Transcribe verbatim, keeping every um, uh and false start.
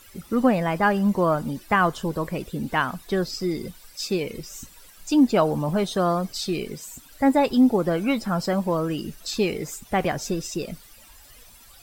如果你来到英国，你到处都可以听到，就是 cheers。 敬酒我们会说 cheers， 但在英国的日常生活里 cheers 代表谢谢。